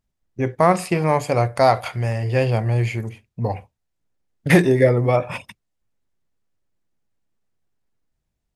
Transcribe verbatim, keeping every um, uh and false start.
Je pense qu'ils ont fait la carte, mais j'ai jamais vu. Bon, également.